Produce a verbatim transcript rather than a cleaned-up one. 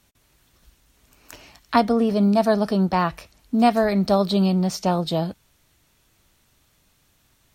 I believe in never looking back, never indulging in nostalgia.